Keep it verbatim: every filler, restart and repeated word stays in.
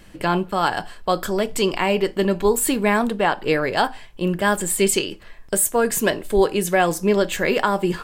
gunfire while collecting aid at the Nabulsi roundabout area in Gaza City. A spokesman for Israel's military, Avi